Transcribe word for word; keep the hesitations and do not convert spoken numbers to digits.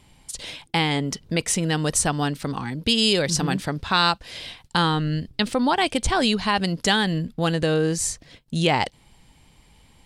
and mixing them with someone from R and B or mm-hmm. someone from pop. Um, and from what I could tell, you haven't done one of those yet.